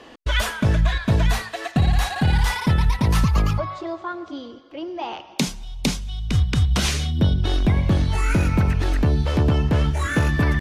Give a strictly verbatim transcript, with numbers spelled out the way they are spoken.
Uchil Funky, bring back.